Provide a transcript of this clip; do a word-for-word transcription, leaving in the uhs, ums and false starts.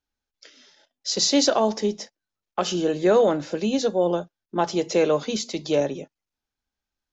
Se sizze altyd: as je je leauwen ferlieze wolle, moatte je teology studearje.